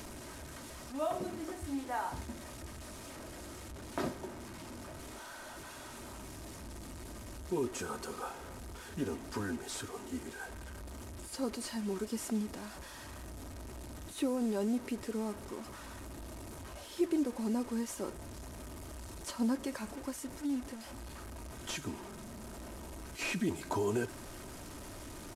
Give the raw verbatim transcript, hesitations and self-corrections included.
무언금 드셨습니다. 어찌하다가 이런 불미스러운 일을. 저도 잘 모르겠습니다. 좋은 연잎이 들어왔고 희빈도 권하고 해서 전학께 갖고 갔을 뿐인데. 지금 희빈이 권해?